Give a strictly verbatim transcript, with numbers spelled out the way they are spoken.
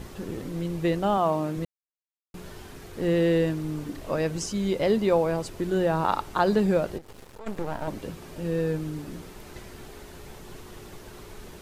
mine venner og mine, øh, og jeg vil sige, alle de år jeg har spillet, jeg har aldrig hørt et ondt ord om det. Øh,